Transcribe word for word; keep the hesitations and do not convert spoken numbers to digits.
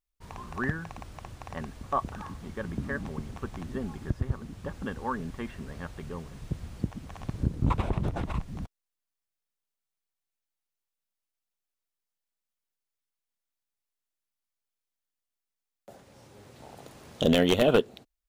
rear and up. You got to be careful when you put these in because they have a definite orientation they have to go in. And there you have it.